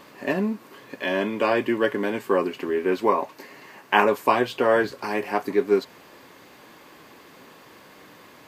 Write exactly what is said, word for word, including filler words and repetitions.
and and I do recommend it for others to read it as well. Out of five stars, I'd have to give this